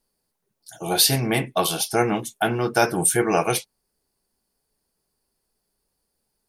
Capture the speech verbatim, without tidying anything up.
Recentment, els astrònoms han notat un feble responsable